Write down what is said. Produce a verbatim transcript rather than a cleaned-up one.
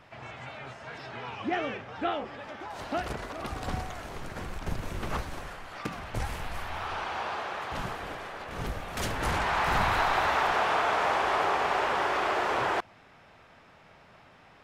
Yellow, go! Hut!